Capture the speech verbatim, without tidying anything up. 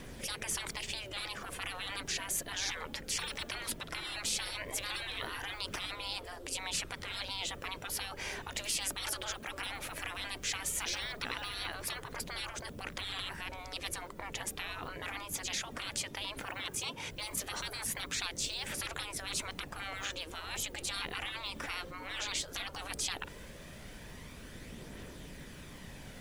Kwiaty są w tej chwili dla nich oferowane przez rząd. Trzy lata temu spotkałem się z wieloma rolnikami, gdzie mi się pytali, że pani poseł, oczywiście jest bardzo dużo programów oferowanych przez rząd, ale są po prostu na różnych portalach, nie wiedzą często rolnicy, gdzie szukać tej informacji, więc wychodząc naprzeciw, zorganizowaliśmy taką możliwość, gdzie rolnik może zalogować się